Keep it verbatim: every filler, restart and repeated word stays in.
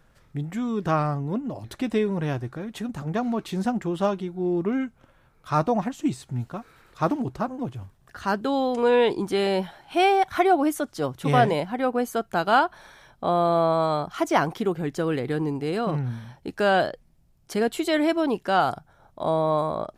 민주당은 어떻게 대응을 해야 될까요? 지금 당장 뭐 진상조사기구를 가동할 수 있습니까? 가동 못하는 거죠. 가동을 이제 해 하려고 했었죠. 초반에 예. 하려고 했었다가 어, 하지 않기로 결정을 내렸는데요. 음. 그러니까 제가 취재를 해보니까 어,